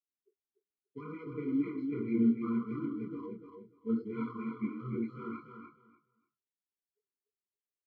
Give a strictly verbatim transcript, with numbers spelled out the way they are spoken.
What had been next to him five minutes ago was now becoming sight.